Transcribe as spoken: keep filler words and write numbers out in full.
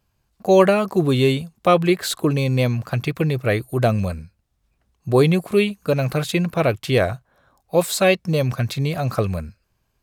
क'डआ गुबैयै पाब्लिक स्कुलनि नेम खान्थिफोरनिफ्राय उदांमोन; बयनिख्रुइ गोनांथारसिन फारागथिया अफसाइड नेम खान्थिनि आंखालमोन।